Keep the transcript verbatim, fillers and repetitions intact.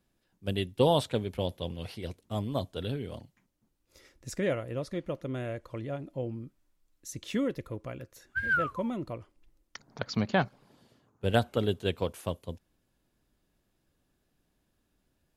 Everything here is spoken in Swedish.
Men idag ska vi prata om något helt annat, eller hur Johan? Det ska vi göra. Idag ska vi prata med Carl Young om Security Copilot. Välkommen Carl. Tack så mycket. Berätta lite kortfattat.